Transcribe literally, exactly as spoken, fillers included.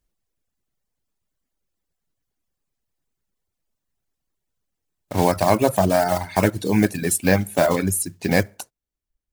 هو اتعرف على حركة أمة الإسلام في أوائل الستينات،